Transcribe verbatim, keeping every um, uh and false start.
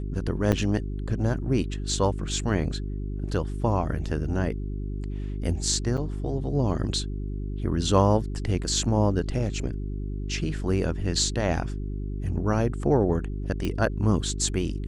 that the regiment could not reach Sulphur Springs until far into the night, and still full of alarms, he resolved to take a small detachment, chiefly of his staff, and ride forward at the utmost speed.